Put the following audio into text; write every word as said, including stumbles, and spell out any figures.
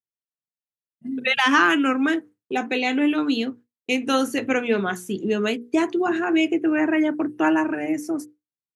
Relajada, normal, la pelea no es lo mío. Entonces, pero mi mamá sí, mi mamá, ya tú vas a ver que te voy a rayar por todas las redes sociales.